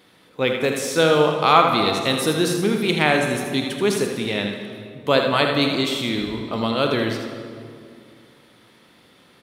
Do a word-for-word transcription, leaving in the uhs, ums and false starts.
Like, that's so obvious. And so this movie has this big twist at the end, but my big issue, among others,